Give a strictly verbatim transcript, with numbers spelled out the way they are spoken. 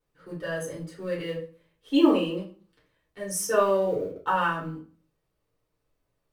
who does intuitive healing. And so um,